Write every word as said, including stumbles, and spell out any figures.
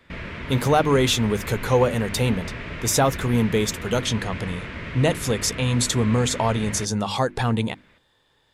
In collaboration with Kakao Entertainment, the South Korean-based production company, Netflix aims to immerse audiences in the heart-pounding